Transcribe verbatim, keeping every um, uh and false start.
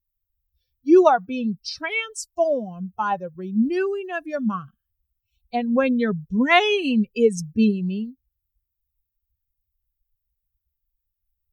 You are being transformed by the renewing of your mind. And when your brain is beaming,